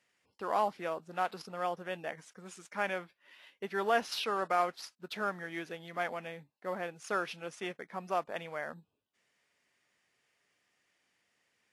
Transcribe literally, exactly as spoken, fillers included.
through all fields and not just in the relative index, because this is kind of, if you're less sure about the term you're using, you might want to go ahead and search and just see if it comes up anywhere.